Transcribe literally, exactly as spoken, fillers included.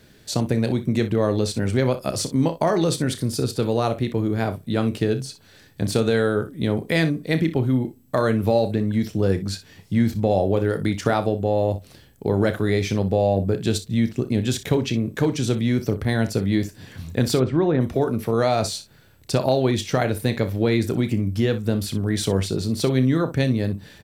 something that we can give to our listeners. We have a, a, our listeners consist of a lot of people who have young kids, and so they're, you know, and and people who are involved in youth leagues, youth ball, whether it be travel ball or recreational ball, but just youth, you know, just coaching coaches of youth or parents of youth. And so it's really important for us to always try to think of ways that we can give them some resources. And so in your opinion,